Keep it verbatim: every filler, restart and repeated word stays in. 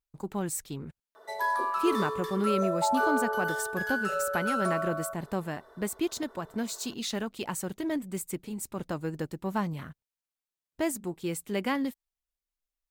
polskim. Firma proponuje miłośnikom zakładów sportowych wspaniałe nagrody startowe, bezpieczne płatności i szeroki asortyment dyscyplin sportowych do typowania. PESBook jest legalny w